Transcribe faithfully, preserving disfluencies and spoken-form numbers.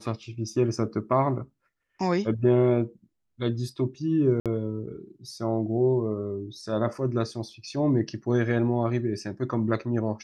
artificielle, ça te parle. Eh Oui. bien, la dystopie, euh, c'est en gros, euh, c'est à la fois de la science-fiction, mais qui pourrait réellement arriver. C'est un peu comme Black Mirror.